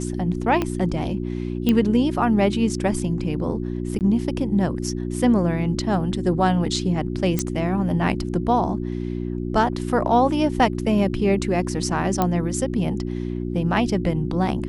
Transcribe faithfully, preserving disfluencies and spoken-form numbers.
and thrice a day, he would leave on Reggie's dressing table significant notes similar in tone to the one which he had placed there on the night of the ball. But for all the effect they appeared to exercise on their recipient, they might have been blank